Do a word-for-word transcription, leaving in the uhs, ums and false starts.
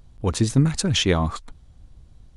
"What is the matter?" she asked.